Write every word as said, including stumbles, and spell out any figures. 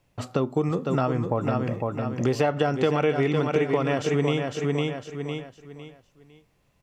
वास्तव को नाम इम्पोर्टेंट है। वैसे आप जानते हो हमारे रेल मंत्री कौन है? अश्विनी अश्विनी अश्विनी अश्विनी